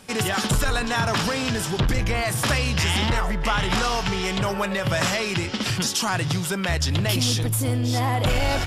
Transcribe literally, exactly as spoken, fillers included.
Yeah. Selling out arenas with big ass stages, and everybody loved me and no one ever hated. Just try to use imagination. Can you pretend that air